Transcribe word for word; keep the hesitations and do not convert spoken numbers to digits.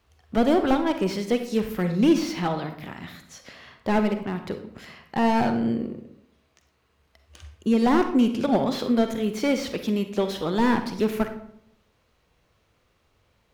Wat heel belangrijk is, is dat je je verlies helder krijgt. Daar wil ik naartoe. Um, je laat niet los, omdat er iets is wat je niet los wil laten. Je ver